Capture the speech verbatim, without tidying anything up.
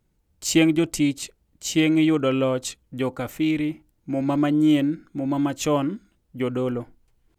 Chieng' jotich, chieng' yudo loch, jokafiri, muma manyien, muma machon, jodolo.